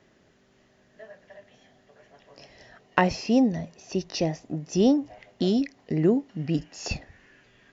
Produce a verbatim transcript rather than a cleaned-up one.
афина сейчас день и любить